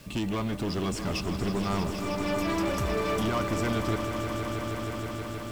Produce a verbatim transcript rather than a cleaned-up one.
Ki glavni tužilac Haškog tribunala. Jaka zemlja treba...